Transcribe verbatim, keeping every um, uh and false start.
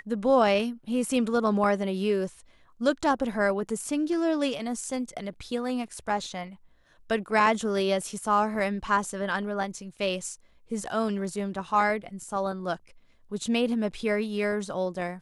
The boy, he seemed little more than a youth, looked up at her with a singularly innocent and appealing expression, but gradually, as he saw her impassive and unrelenting face, his own resumed a hard and sullen look, which made him appear years older.